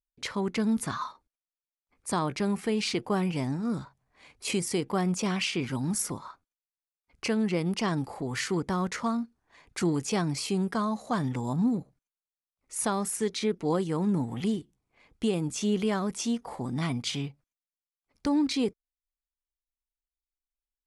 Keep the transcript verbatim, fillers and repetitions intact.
抽征早，早征非是官人恶，去岁官家是荣所。征人战苦数刀疮，主将勋高换罗幕。骚思之薄有努力，便机撩机苦难之。冬至